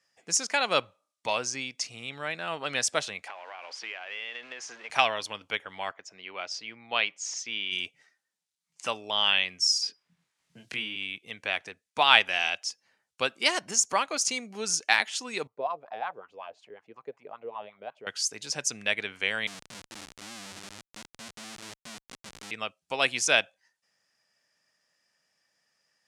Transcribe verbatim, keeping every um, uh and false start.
This is kind of a buzzy team right now. I mean, especially in Colorado. So yeah, and, and this is Colorado is one of the bigger markets in the U S. So you might see the lines be impacted by that. But yeah, this Broncos team was actually above average last year. If you look at the underlying metrics, they just had some negative variance. But like you said,